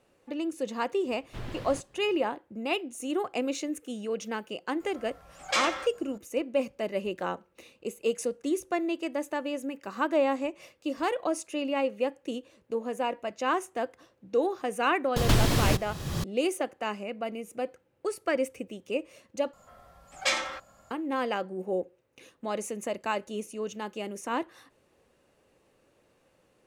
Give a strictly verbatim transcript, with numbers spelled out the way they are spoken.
Modelling सुझाती है कि Australia net zero emissions की योजना के अंतर्गत आर्थिक रूप से बेहतर रहेगा। इस एक सौ तीस पन्ने के दस्तावेज में कहा गया है कि हर ऑस्ट्रेलियाई व्यक्ति दो हज़ार पचास तक दो हज़ार डॉलर का फायदा ले सकता है बनिस्बत उस परिस्थिति के जब ना लागू हो। मॉरिसन सरकार की इस योजना के अनुसार